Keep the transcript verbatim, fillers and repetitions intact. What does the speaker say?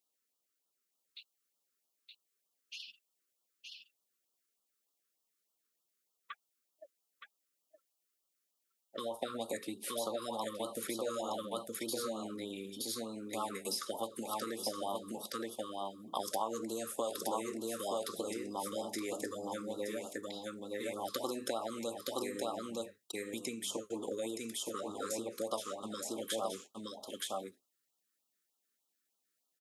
اه فاهمك اكيد. بصراحه معلومات مفيده، معلومات مفيده، خصوصا اني خصوصا إني يعني ثقافات مختلفه مع مختلفه مع او اتعرض ليها في وقت قليل، ليها في وقت قليل. المعلومات دي هتبقى مهمه ليا، هتبقى مهمه ليا. يعني اعتقد انت عندك اعتقد انت عندك ميتنج شغل قريب، ميتنج شغل قريب. هسيبك تقطع عشان ما اسيبك، عشان ما اعطلكش عليه.